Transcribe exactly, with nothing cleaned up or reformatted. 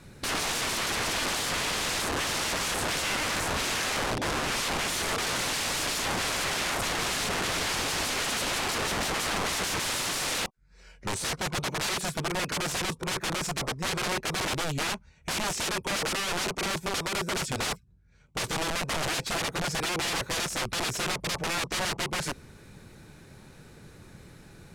Los actos protocolarios estuvieron encabezados por la alcaldesa tapatía Verónica Delgadillo e iniciaron con la honor por los fundadores de la ciudad. Posteriormente, la marcha de la comisaría de Guadalajara saltó a la escena para poner a toda la propia